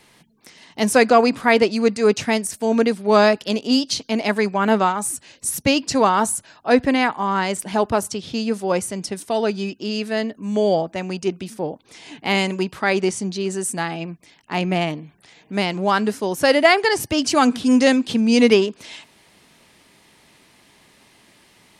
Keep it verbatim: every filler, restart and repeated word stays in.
And so, God, we pray that you would do a transformative work in each and every one of us. Speak to us, open our eyes, help us to hear your voice and to follow you even more than we did before. And we pray this in Jesus' name. Amen. Amen. Wonderful. So today I'm going to speak to you on kingdom community.